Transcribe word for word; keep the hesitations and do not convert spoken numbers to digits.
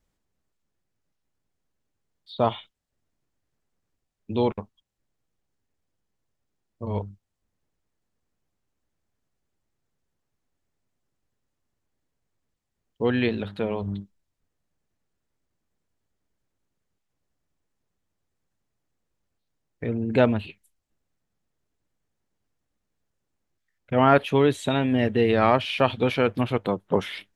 صح. دورك. اه. قول لي الاختيارات. الجمل. كم عدد شهور السنة الميلادية؟ عشرة، حداشر، اتناشر، تلتاشر؟